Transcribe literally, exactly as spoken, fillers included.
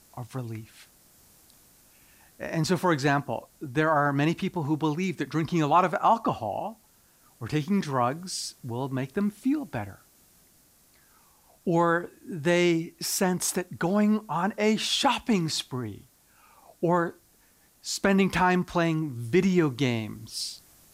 of relief. And so, for example, there are many people who believe that drinking a lot of alcohol or taking drugs will make them feel better. Or they sense that going on a shopping spree or spending time playing video games